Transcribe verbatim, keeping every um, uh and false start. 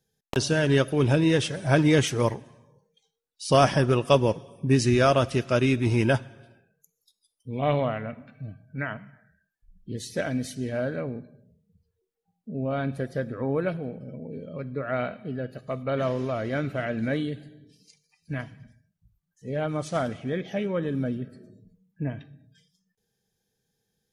السائل يقول: هل هل يشعر صاحب القبر بزيارة قريبه له؟ الله أعلم. نعم، يستأنس بهذا و... وأنت تدعو له، والدعاء إذا تقبله الله ينفع الميت. نعم، فيها مصالح للحي وللميت. نعم.